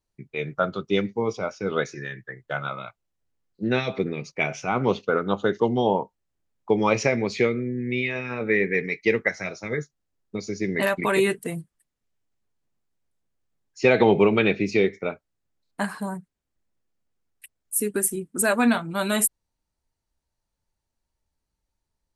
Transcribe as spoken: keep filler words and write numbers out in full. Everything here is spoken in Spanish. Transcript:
En tanto tiempo se hace residente en Canadá. No, pues nos casamos, pero no fue como, como esa emoción mía de, de me quiero casar, ¿sabes? No sé si me Era por expliqué. irte. Si era como por un beneficio extra. Ajá. Sí, pues sí. O sea, bueno, no, no es